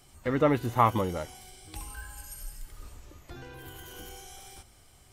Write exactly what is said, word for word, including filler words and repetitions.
Every time it's just half money back.